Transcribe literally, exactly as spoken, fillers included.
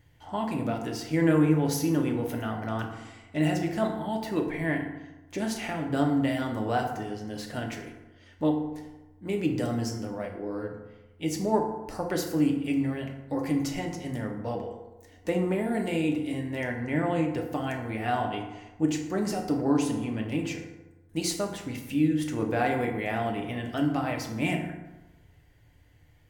talking about this hear no evil, see no evil phenomenon, and it has become all too apparent just how dumbed down the left is in this country. Well, maybe dumb isn't the right word. It's more purposefully ignorant or content in their bubble. They marinate in their narrowly defined reality, which brings out the worst in human nature. These folks refuse to evaluate reality in an unbiased manner.